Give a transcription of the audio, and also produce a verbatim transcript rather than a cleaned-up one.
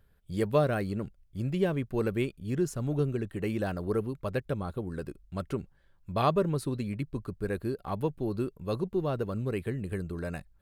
எவ்வாறாயினும், இந்தியாவைப் போலவே இரு சமூகங்களுக்கிடையிலான உறவு பதட்டமாக உள்ளது மற்றும் பாபர் மசூதி இடிப்புக்குப் பிறகு அவ்வப்போது வகுப்புவாத வன்முறைகள் நிகழ்ந்துள்ளன.